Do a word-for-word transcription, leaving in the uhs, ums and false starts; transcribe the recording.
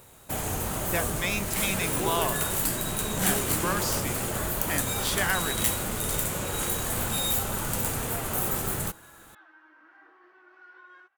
that maintaining love and mercy and charity